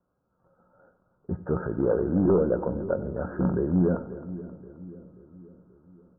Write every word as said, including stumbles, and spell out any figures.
Esto sería debido a la contaminación debida